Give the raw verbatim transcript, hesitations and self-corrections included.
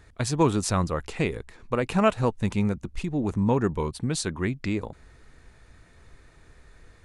I suppose it sounds archaic, but I cannot help thinking that the people with motorboats miss a great deal.